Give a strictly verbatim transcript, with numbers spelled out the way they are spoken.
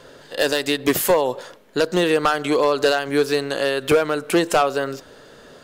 As I did before, let me remind you all that I'm using uh, Dremel three thousand